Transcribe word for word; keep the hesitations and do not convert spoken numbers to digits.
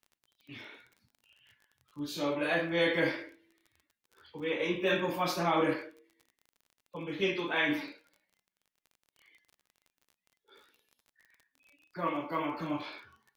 Goed zo, blijven werken. Probeer één tempo vast te houden. Van begin tot eind. Kom op, kom op, kom op.